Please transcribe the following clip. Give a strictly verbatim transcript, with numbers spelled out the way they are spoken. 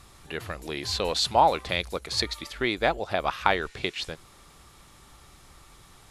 differently. So a smaller tank like a sixty-three, that will have a higher pitch than